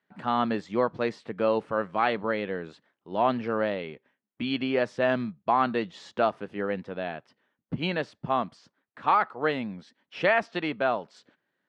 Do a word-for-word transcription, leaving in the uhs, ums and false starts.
dot com is your place to go for vibrators, lingerie, B D S M bondage stuff if you're into that, penis pumps, cock rings, chastity belts,